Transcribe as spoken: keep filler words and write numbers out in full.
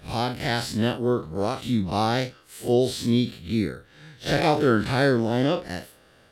Podcast Network, brought to you by Full Sneak Gear. Check out their entire lineup at